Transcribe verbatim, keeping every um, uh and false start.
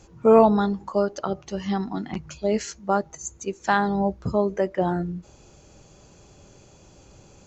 Roman caught up to him on a cliff, but Stefano pulled the gun.